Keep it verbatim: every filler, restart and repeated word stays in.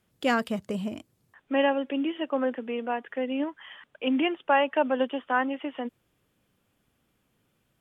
क्या कहते हैं? मैं रावलपिंडी से कोमल कबीर बात कर रही हूँ। इंडियन स्पाई का बलूचिस्तान जैसी